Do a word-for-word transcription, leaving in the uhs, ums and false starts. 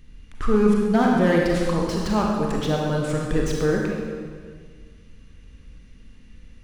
Proved not very difficult to talk with a gentleman from Pittsburgh.